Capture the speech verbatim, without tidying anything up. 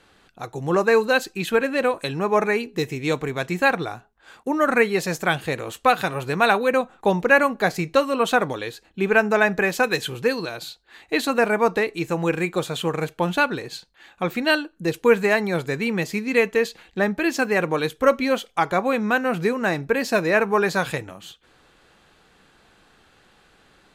Acumuló deudas y su heredero, el nuevo rey, decidió privatizarla. Unos reyes extranjeros, pájaros de mal agüero, compraron casi todos los árboles, librando a la empresa de sus deudas. Eso de rebote hizo muy ricos a sus responsables. Al final, después de años de dimes y diretes, la empresa de árboles propios acabó en manos de una empresa de árboles ajenos.